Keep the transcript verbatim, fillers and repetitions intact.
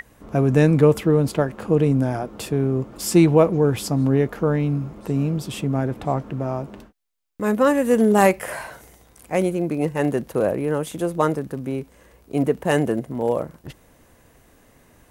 I would then go through and start coding that to see what were some reoccurring themes that she might have talked about. My mother didn't like anything being handed to her, you know, she just wanted to be independent more.